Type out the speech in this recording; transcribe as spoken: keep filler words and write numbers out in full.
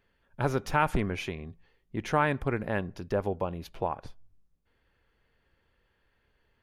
As a taffy machine, you try and put an end to Devil Bunny's plot.